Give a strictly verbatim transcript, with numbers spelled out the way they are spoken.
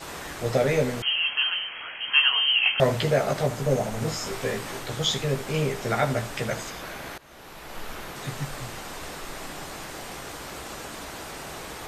وطريه من اطعم كده، اطعم كده على نص، تخش كده ايه تلعب لك كده.